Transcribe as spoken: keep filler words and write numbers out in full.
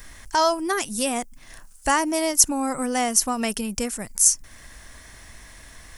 Oh, not yet. Five minutes more or less won't make any difference.